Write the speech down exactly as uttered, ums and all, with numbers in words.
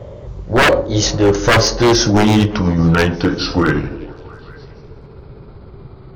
What is the fastest way to United Square?